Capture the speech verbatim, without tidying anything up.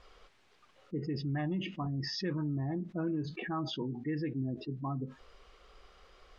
It is managed by a seven-man Owners' Council designated by the